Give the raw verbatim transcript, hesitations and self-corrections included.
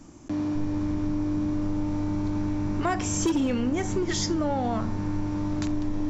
Максим, мне смешно.